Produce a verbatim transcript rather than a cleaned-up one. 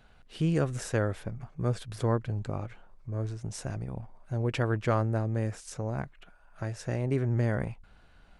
He of the seraphim, most absorbed in God, Moses and Samuel, and whichever John thou mayest select, I say, and even Mary,